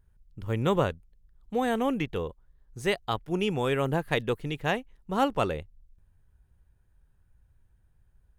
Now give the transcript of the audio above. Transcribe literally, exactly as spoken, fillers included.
ধন্যবাদ! মই আনন্দিত যে আপুনি মই ৰন্ধা খাদ্যখিনি খাই ভাল পালে।